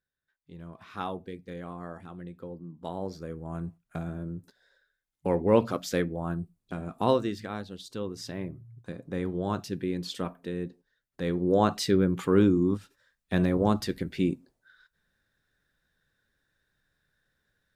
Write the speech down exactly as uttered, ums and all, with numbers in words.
you know, how big they are, or how many golden balls they won, um, or World Cups they won. Uh, all of these guys are still the same. They, they want to be instructed, they want to improve, and they want to compete.